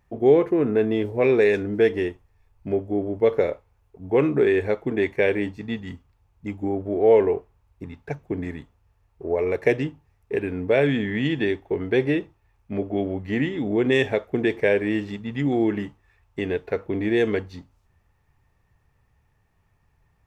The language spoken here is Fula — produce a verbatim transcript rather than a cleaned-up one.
goto nani holla en mbege mo goobu baka gondo e hakkunde kareji ɗiɗi ɗi goobu olo iɗi takkondiri walla kadi eɗen mbawi wiide ko mbege mo goobu giri wone hakkunde kareji ɗiɗi oli ina takkondiri e majji